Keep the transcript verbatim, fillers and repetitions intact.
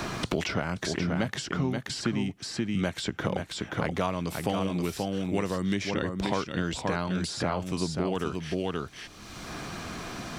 Tracks in Mexico, in Mexico City, City, Mexico. Mexico. I got on the phone on the with phone one of our missionary, one of our partners, partners down, down south of the border. Of the border.